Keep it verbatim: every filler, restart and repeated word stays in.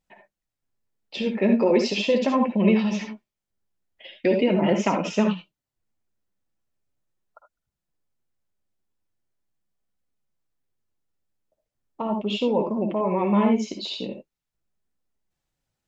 就是跟狗一起睡帐篷里，好像有点难想象。啊，不是我跟我爸爸妈妈一起去。